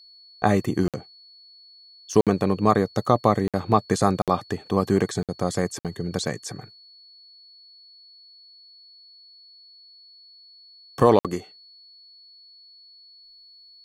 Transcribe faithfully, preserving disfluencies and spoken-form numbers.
Äiti yö. Suomentanut Marjatta Kapari ja Matti Santalahti tuhatyhdeksänsataaseitsemänkymmentäseitsemän. Prologi.